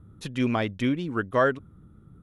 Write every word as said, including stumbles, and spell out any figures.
to do my duty regardless